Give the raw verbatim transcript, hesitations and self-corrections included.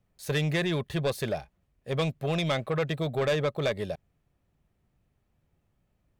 ଶ୍ରୀଙ୍ଗେରୀ ଉଠି ବସିଲା ଏବଂ ପୁଣି ମାଙ୍କଡ଼ଟିକୁ ଗୋଡ଼ାଇବାକୁ ଲାଗିଲା।